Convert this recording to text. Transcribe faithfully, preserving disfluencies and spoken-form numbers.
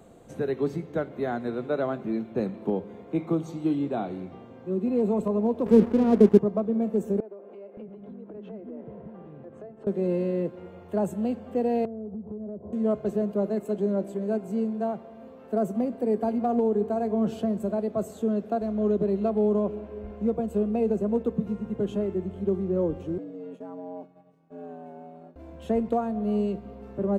Essere così tanti anni ad andare avanti nel tempo, che consiglio gli dai? Devo dire che sono stato molto fortunato e che probabilmente il segreto è di chi mi precede, nel senso che trasmettere di generazione, rappresento la terza generazione d'azienda, trasmettere tali valori, tale conoscenza, tale passione e tale amore per il lavoro, io penso che il merito sia molto più di chi ti precede, di chi lo vive oggi. Quindi diciamo eh, cento anni per una